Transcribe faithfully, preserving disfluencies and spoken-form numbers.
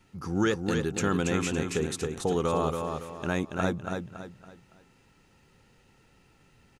grit and determination it takes to pull it off. And I, I, I, I